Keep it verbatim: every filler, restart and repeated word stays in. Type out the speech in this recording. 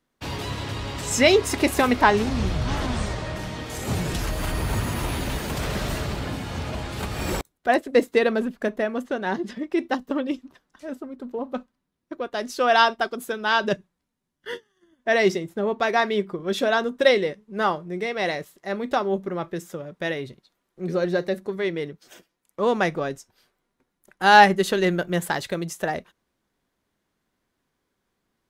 Gente, que esse homem tá lindo. Parece besteira, mas eu fico até emocionada. Que ele tá tão lindo. Eu sou muito boba. Eu vou vontade de chorar, não tá acontecendo nada. Pera aí, gente, senão eu vou pagar mico. Vou chorar no trailer. Não, ninguém merece. É muito amor por uma pessoa. Pera aí, gente. Os olhos já até ficou vermelho. Oh, my God. Ai, deixa eu ler mensagem que eu me distraio.